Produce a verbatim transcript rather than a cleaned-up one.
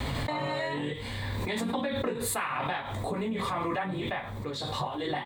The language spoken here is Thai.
งั้นฉันต้องไปปรึกษาแบบคนที่มีความรู้ด้านนี้แบบโดยเฉพาะเลยแหละ